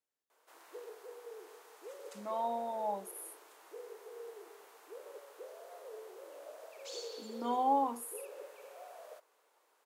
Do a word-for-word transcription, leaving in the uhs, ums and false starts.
Nossa. Nossa.